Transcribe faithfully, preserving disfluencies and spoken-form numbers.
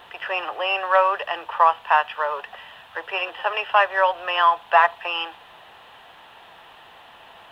between Lane Road and Crosspatch Road. Repeating, seventy-five-year-old male, back pain.